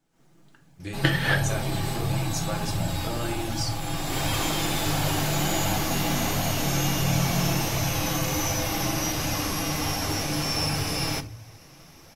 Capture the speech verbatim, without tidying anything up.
Veja a paisagem de Florença, várias montanhas.